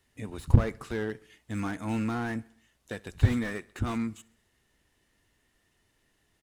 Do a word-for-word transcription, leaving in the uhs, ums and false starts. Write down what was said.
it was quite clear in my own mind that the thing that had come